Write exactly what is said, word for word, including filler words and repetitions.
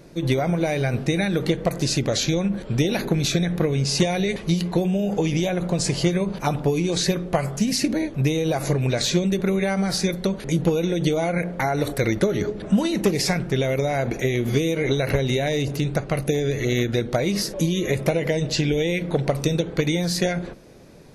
Llevamos la delantera en lo que es participación de las comisiones provinciales y cómo hoy día los consejeros han podido ser partícipes de la formulación de programas, ¿cierto? Y poderlo llevar a los territorios. Muy interesante, la verdad, eh, ver las realidades de distintas partes de, eh, del país y estar acá en Chiloé compartiendo experiencias.